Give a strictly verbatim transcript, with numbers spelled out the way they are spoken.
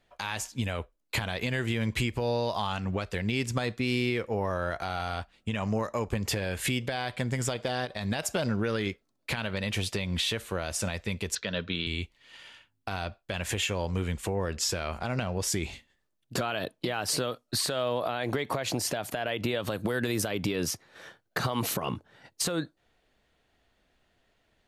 ask, you know, kind of interviewing people on what their needs might be, or, uh, you know, more open to feedback and things like that. And that's been really kind of an interesting shift for us. And I think it's going to be uh, beneficial moving forward. So I don't know. We'll see. Got it. Yeah. So, so, uh, and great question, Steph, that idea of like, where do these ideas come from? So